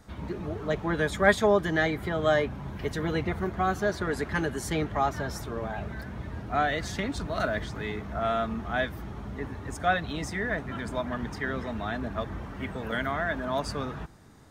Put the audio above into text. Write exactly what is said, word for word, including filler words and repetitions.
Like, were there thresholds and now you feel like it's a really different process, or is it kind of the same process throughout? Uh, it's changed a lot, actually. Um, I've it, it's gotten easier. I think there's a lot more materials online that help people learn R, and then also